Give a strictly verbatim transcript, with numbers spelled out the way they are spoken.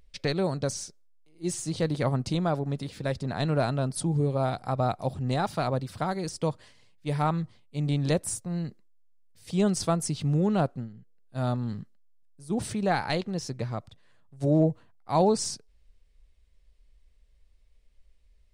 Stelle, und das ist sicherlich auch ein Thema, womit ich vielleicht den einen oder anderen Zuhörer aber auch nerve, aber die Frage ist doch, wir haben in den letzten vierundzwanzig Monaten ähm, so viele Ereignisse gehabt, wo aus